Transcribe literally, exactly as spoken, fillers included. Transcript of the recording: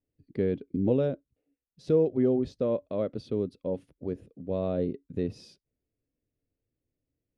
good mullet. So we always start our episodes off with why this